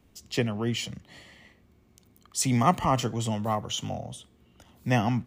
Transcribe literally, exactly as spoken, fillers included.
generation. See, my project was on Robert Smalls. Now, I'm